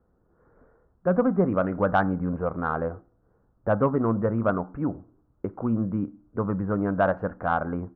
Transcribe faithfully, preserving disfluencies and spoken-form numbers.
Da dove derivano i guadagni di un giornale? Da dove non derivano più e quindi dove bisogna andare a cercarli?